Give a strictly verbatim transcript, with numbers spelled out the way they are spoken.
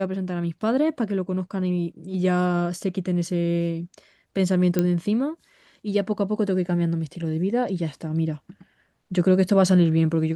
a presentar a mis padres para que lo conozcan y, y ya se quiten ese pensamiento de encima. Y ya poco a poco tengo que ir cambiando mi estilo de vida y ya está, mira. Yo creo que esto va a salir bien porque yo